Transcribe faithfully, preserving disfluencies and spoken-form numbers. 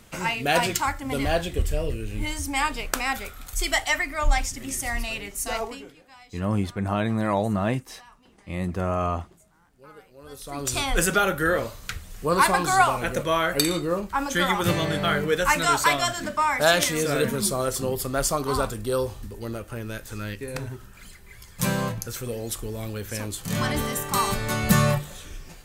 I, magic, I talked him into it. The magic of television. His magic, magic. See, but every girl likes to be serenaded, so I think you guys... You know, he's been hiding there all night, and, uh... One of the, one of the songs is, is about a girl. One of the I'm songs a girl. Is about a At the bar. Are you a girl? I'm a Drinking girl. Drinking with a lonely heart. Wait, that's I another go, song. I go to the bar, That actually too. is a different song. That's an old song. That song goes oh. out to Gil, but we're not playing that tonight. Yeah. That's for the old school Long Way fans. So what is this called?